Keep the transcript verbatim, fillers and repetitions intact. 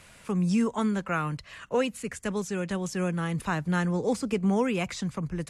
from you on the ground. oh eight six, zero zero zero zero nine five nine. We'll also get more reaction from political